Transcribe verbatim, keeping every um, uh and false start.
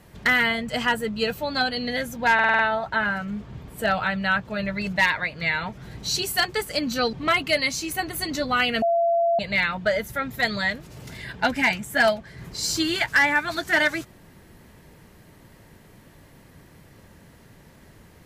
And it has a beautiful note in it as well. Um, so I'm not going to read that right now. She sent this in July. My goodness, she sent this in July and I'm it now, but it's from Finland. Okay, so she, I haven't looked at everything.